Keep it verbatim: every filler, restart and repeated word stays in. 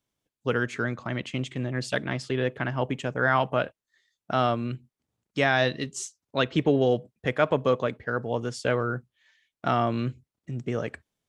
literature and climate change can intersect nicely to kind of help each other out. But um, yeah, it's like people will pick up a book like Parable of the Sower um, and be like,